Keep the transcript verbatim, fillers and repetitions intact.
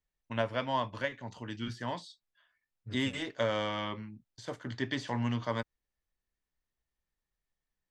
on a vraiment un break entre les deux séances. Okay. Et euh, sauf que le T P sur le monochromatique,